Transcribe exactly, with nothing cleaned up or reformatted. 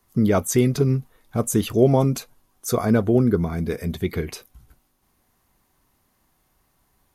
Jahrzehnten hat sich Romont zu einer Wohngemeinde entwickelt.